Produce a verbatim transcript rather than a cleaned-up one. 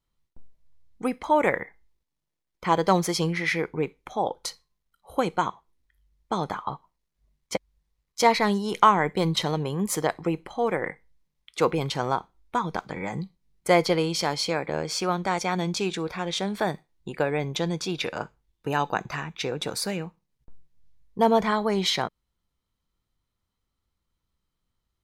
Reporter， 它的动词形式是 report， 汇报、报道，加上 er 变成了名词的 reporter， 就变成了报道的人。在这里，小希尔德希望大家能记住他的身份，一个认真的记者，不要管他只有九岁哦。那么他为什么